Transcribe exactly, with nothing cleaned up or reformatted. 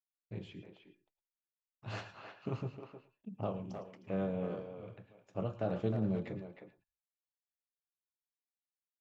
ماشي. هقول لك آه، اتفرجت على فيلم كده.